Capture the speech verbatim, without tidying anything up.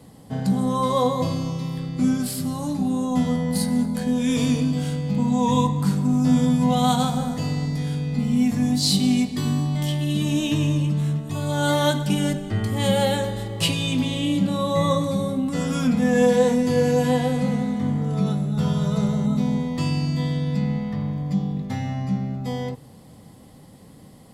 嘘をつく僕は水しぶきあげて君の胸へ